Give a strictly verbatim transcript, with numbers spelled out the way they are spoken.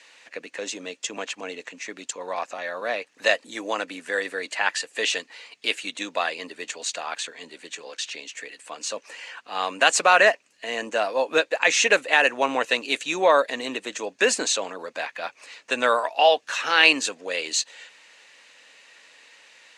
because you make too much money to contribute to a Roth I R A, that you want to be very, very tax efficient if you do buy individual stocks or individual exchange traded funds. So um, that's about it. And uh, well, I should have added one more thing. If you are an individual business owner, Rebecca, then there are all kinds of ways